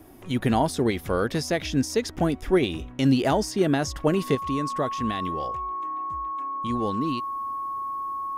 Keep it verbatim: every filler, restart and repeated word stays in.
You can also refer to Section six point three in the L C M S twenty fifty Instruction Manual. You will need